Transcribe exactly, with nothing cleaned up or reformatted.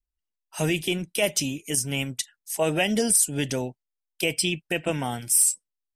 Hurricane Katy is named for Wendel's widow, Katy Pepermans.